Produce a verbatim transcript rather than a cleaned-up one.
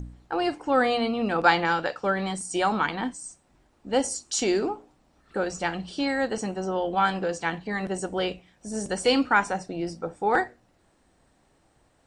And we have chlorine, and you know by now that chlorine is Cl minus. This two goes down here. This invisible one goes down here invisibly. This is the same process we used before.